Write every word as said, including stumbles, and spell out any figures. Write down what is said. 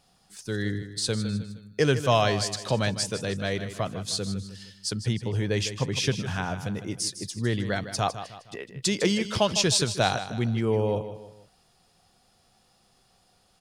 through some ill-advised comments that they made in front of some some people who they sh- probably shouldn't have, and it's it's really ramped up. Do, are you conscious of that when you're